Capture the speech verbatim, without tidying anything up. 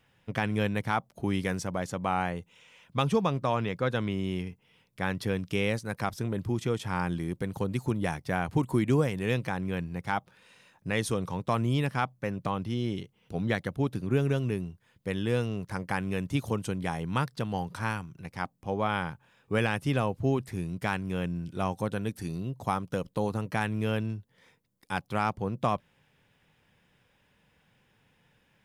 การเงินนะครับคุยกันสบายๆบางช่วงบางตอนเนี่ยก็จะมีการเชิญเกสต์นะครับซึ่งเป็นผู้เชี่ยวชาญหรือเป็นคนที่คุณอยากจะพูดคุยด้วยในเรื่องการเงินนะครับในส่วนของตอนนี้นะครับเป็นตอนที่ผมอยากจะพูดถึงเรื่องเรื่องนึงเป็นเรื่องทางการเงินที่คนส่วนใหญ่มักจะมองข้ามนะครับเพราะว่าเวลาที่เราพูดถึงการเงินเราก็จะนึกถึงความเติบโตทางการเงินอัตราผลตอบ